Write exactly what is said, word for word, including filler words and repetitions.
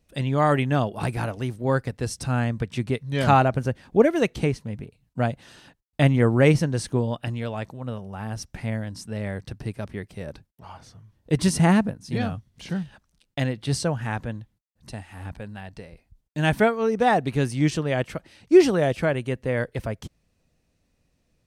and you already know, well, I got to leave work at this time, but you get yeah. caught up and say, whatever the case may be, right? And you're racing to school, and you're like one of the last parents there to pick up your kid. Awesome. It just happens, you yeah, know? Sure. And it just so happened to happen that day. And I felt really bad because usually I try, usually I try to get there if I can.